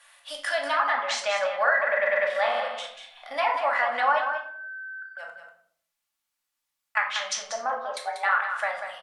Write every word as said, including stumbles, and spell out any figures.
He could not understand a word of language, and therefore had no idea. Actions of the monkeys were not friendly.